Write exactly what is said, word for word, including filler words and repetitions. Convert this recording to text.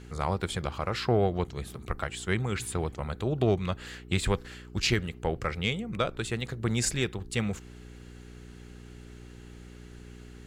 Зал — это всегда хорошо, вот вы там прокачиваете свои мышцы, вот вам это удобно. Есть вот учебник по упражнениям, да, то есть они как бы несли эту тему в